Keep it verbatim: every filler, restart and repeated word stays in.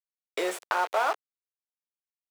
ist aber,